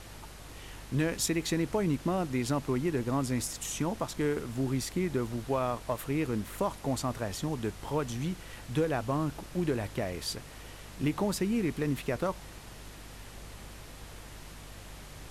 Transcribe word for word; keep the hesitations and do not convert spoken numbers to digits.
Ne sélectionnez pas uniquement des employés de grandes institutions parce que vous risquez de vous voir offrir une forte concentration de produits de la banque ou de la caisse. Les conseillers et les planificateurs